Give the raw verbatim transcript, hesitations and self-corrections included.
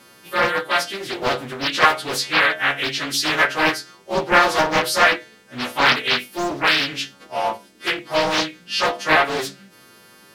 For further questions, you're welcome to reach out to us here at H M C Electronics or browse our website and you'll find a full range of ping pong, shop travels,